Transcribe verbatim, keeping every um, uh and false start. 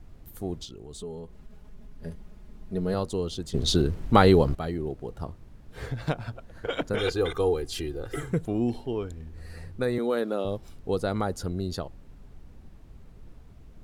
复职，我说，哎、欸，你们要做的事情是卖一碗白玉萝卜汤，真的是有够委屈的。不会，那因为呢，我在卖陈命小。